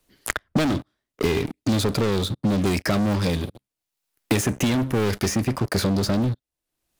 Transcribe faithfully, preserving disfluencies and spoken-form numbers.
Bueno, eh, nosotros nos dedicamos el, ese tiempo específico que son dos años